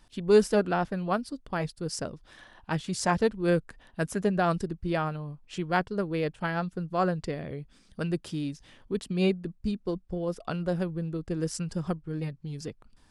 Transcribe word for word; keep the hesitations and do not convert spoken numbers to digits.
She burst out laughing once or twice to herself. As she sat at work and sitting down to the piano, she rattled away a triumphant voluntary on the keys, which made the people pause under her window to listen to her brilliant music.